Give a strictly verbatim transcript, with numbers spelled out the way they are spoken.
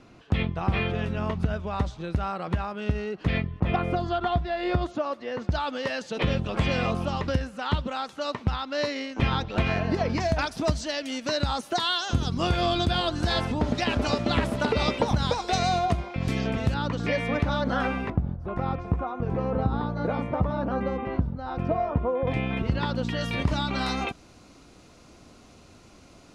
Tam pieniądze właśnie zarabiamy. Pasażerowie już odjeżdżamy. Jeszcze tylko trzy osoby zabrać stąd mamy. I nagle yeah, yeah. jak spod ziemi wyrasta mój ulubiony zespół Ghetto Blasta. Nowy znamy i radość niesłychana. Zobaczyć samego rana Rastamana, dobry znak. I radość niesłychana.